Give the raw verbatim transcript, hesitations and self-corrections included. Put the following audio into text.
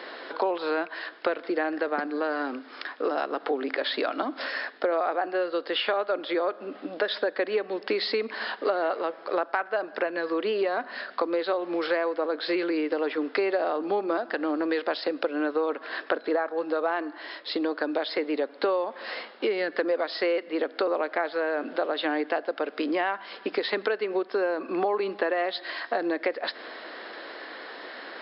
colze per tirar endavant la, la, la publicació. No? Però a banda de tot això, doncs jo destacaria moltíssim la, la, la part d'emprenedoria, com és el Museu de l'Exili de la Jonquera, el MUMA, que no només va ser emprenedor per tirar-lo endavant, sinó que en va ser director, i també va ser director de la Casa de la Generalitat a Perpinyà, i que sempre ha tingut molt interès en aquest